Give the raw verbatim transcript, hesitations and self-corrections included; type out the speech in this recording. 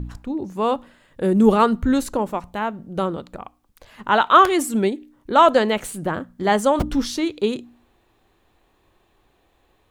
partout va euh, nous rendre plus confortables dans notre corps. Alors, en résumé, lors d'un accident, la zone touchée est